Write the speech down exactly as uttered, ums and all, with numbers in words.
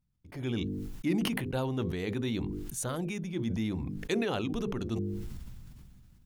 ിൽ എനിക്ക് കിട്ടാവുന്ന വേഗതയും സാങ്കേതിക വിദ്യയും എന്നെ അത്ഭുതപ്പെടുത്തുന്നു.